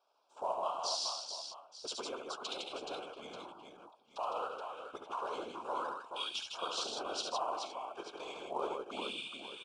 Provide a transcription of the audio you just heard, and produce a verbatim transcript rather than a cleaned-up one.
for us, as we have partaken of you, Father, we pray for each person in this body that they would be